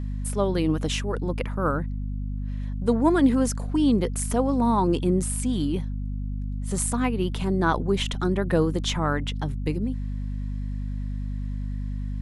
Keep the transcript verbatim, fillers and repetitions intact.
slowly and with a short look at her. The woman who has queened so long in C. Society cannot wish to undergo the charge of bigamy.